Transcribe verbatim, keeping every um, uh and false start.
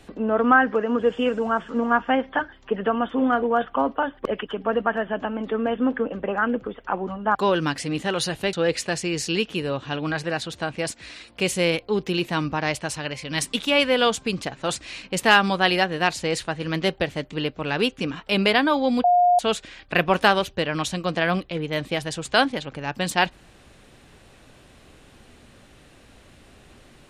normal, podemos decir, dunha, nunha festa, que te tomas unha, dúas copas e que che pode pasar exactamente o mesmo que empregando pois, a burundanga. El alcohol maximiza los efectos o éxtasis líquido, algunas de las sustancias que se utilizan para estas agresiones. ¿Y qué hay de los pinchazos? Esta modalidad de darse es fácilmente perceptible por la víctima. En verano hubo muchos casos reportados, pero no se encontraron evidencias de sustancias, lo que da a pensar